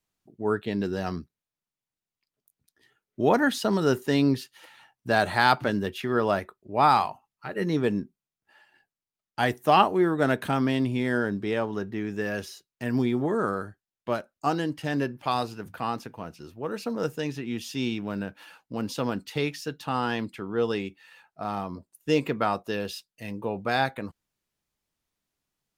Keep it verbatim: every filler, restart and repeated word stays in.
work into them. What are some of the things that happened that you were like, wow, I didn't even, I thought we were going to come in here and be able to do this, and we were, but unintended positive consequences. What are some of the things that you see when, uh, when someone takes the time to really um, think about this and go back and